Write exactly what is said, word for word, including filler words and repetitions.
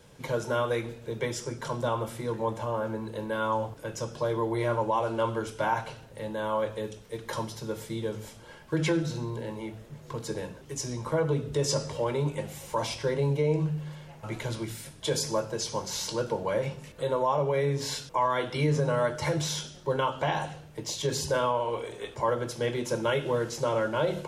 because now they, they basically come down the field one time, and, and now it's a play where we have a lot of numbers back, and now it, it, it comes to the feet of Richards, and, and he puts it in. It's an incredibly disappointing and frustrating game because we've just let this one slip away. In a lot of ways, our ideas and our attempts were not bad. It's just now, part of it's maybe it's a night where it's not our night.